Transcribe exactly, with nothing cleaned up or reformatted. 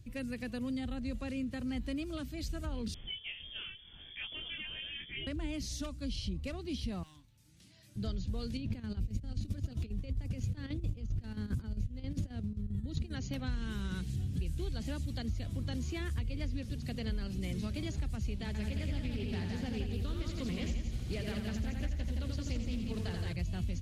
de Catalunya Ràdio per internet. Tenim la festa dels... El tema és Soc Així. Què vol dir això? Doncs vol dir que la festa dels súpers el que intenta aquest any és que els nens eh, busquin la seva virtut, la seva potència, potenciar aquelles virtuts que tenen els nens, o aquelles capacitats, aquelles habilitats. És a dir, tothom és com és, i el que es tracta és que tothom se senti important en aquesta festa.